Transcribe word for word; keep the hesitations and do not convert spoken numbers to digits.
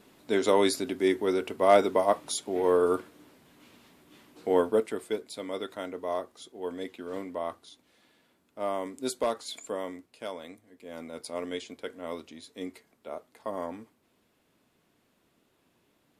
there's always the debate whether to buy the box or or retrofit some other kind of box or make your own box. Um, this box from Kelling, again, that's automation technologies inc dot com.